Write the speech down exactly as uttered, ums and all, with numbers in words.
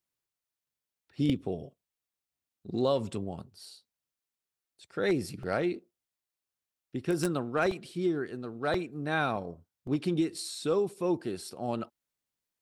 people, loved ones. It's crazy, right? Because in the right here, in the right now, we can get so focused on